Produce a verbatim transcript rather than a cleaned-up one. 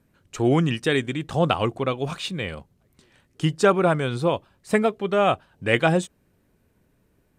좋은 일자리들이 더 나올 거라고 확신해요. 깃잡을 하면서 생각보다 내가 할 수